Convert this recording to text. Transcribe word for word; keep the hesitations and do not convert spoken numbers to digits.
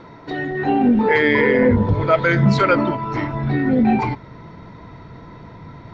E una benedizione a tutti.